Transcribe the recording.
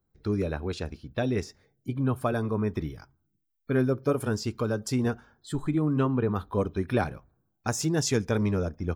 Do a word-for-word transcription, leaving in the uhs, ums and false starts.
estudia las huellas digitales, ignofalangometría. Pero el doctor Francisco Lazzina sugirió un nombre más corto y claro. Así nació el término dactiloscopia.